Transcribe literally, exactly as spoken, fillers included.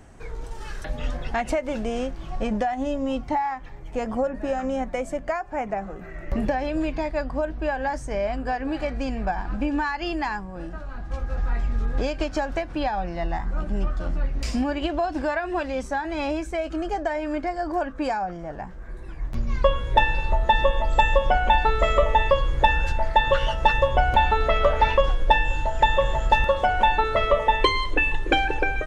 अच्छा दीदी, ये दही मीठा के घोल पियनी है तैसे का फायदा हुई? दही मीठा के घोल पियला से गर्मी के दिन बा बीमारी ना हुई, ये के चलते पियावल जाला। एकनी के मुर्गी बहुत गर्म होली सन, यही से एकनी के दही मीठा के घोल पियावल जाला।